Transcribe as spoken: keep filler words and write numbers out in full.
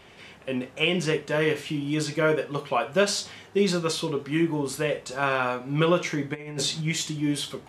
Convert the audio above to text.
an Anzac Day a few years ago that looked like this. These are the sort of bugles that uh, military bands used to use for